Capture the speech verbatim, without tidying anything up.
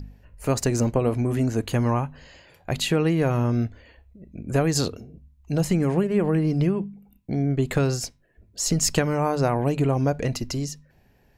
first example of moving the camera. Actually, um, there is nothing really, really new, because since cameras are regular map entities,